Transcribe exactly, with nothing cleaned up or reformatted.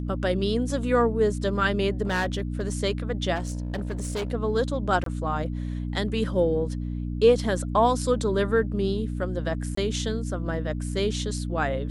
But by means of your wisdom I made the magic for the sake of a jest, and for the sake of a little butterfly, and behold, it has also delivered me from the vexations of my vexatious wives.